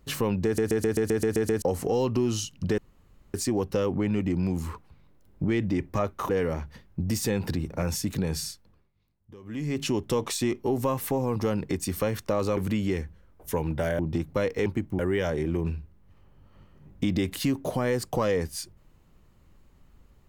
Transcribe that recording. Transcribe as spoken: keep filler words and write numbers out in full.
from dirty of all those dirty water wey no dey move, wey dey pack cholera, dysentery and sickness. W H O talk say over four hundred eighty-five thousand every year from diarrhea dey kpai M people diarrhea alone. E dey kill quiet quiet